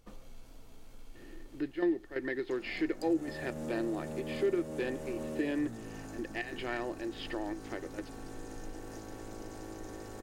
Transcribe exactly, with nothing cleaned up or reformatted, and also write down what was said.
The Jungle Pride Megazord should always have been like. It should have been a thin and agile and strong fighter. That's